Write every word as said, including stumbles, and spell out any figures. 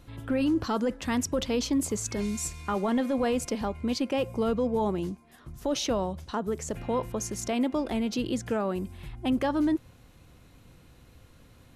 Green public transportation systems are one of the ways to help mitigate global warming. For sure, public support for sustainable energy is growing, and government